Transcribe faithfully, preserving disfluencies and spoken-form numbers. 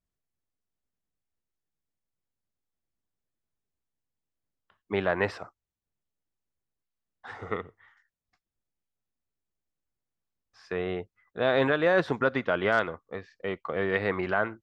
Milanesa. Sí. Eh, En realidad es un plato italiano. Es, eh, co- es de Milán.